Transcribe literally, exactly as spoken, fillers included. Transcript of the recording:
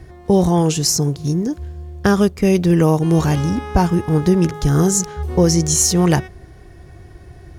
Orange sanguine, un recueil de Laure Morali paru en deux mille quinze aux éditions L A P.